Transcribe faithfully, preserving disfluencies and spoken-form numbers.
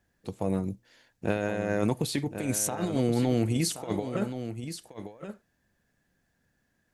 Tô falando. É, eu não consigo pensar num, num risco agora, num risco agora.